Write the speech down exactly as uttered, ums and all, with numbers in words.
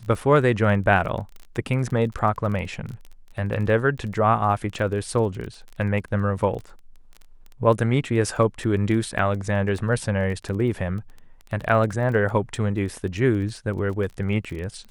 Before they joined battle, the kings made proclamation, and endeavored to draw off each other's soldiers and make them revolt. While Demetrius hoped to induce Alexander's mercenaries to leave him, and Alexander hoped to induce the Jews that were with Demetrius